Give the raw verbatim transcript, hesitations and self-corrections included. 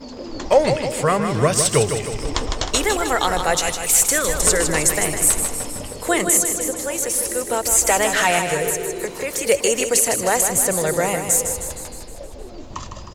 Only from Rust-Oleum. Even when we're on a budget, we still deserve nice things. Quince is a place to scoop up stunning high-end goods for fifty to eighty percent less than similar brands.